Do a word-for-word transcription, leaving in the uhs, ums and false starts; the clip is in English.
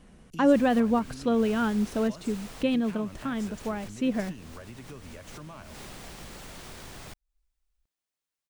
I would rather walk slowly on so as to gain a little time before I see her.